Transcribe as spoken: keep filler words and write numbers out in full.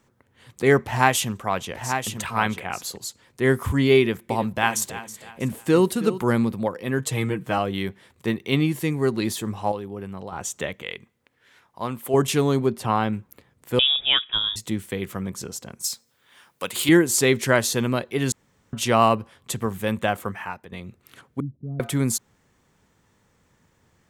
They are passion projects passion and time projects. capsules. They are creative, bombastic, and filled to the brim with more entertainment value than anything released from Hollywood in the last decade. Unfortunately, with time, films do fade from existence. But here at Save Trash Cinema, it is our job to prevent that from happening. We have to inspire